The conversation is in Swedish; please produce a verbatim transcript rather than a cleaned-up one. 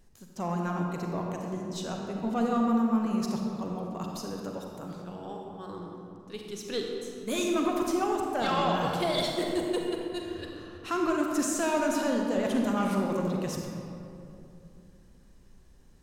ett tag innan man åker tillbaka till Lidköping. Och vad gör man när man är i Stockholm och på absoluta botten? Ja, man dricker sprit. Nej, man går på teater! Ja, okej. Okay. Han går upp till Söderns höjder. Jag tror inte han har råd att dricka sprit.